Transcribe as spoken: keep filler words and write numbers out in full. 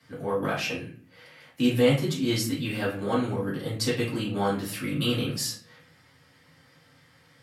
or Russian. The advantage is that you have one word and typically one to three meanings.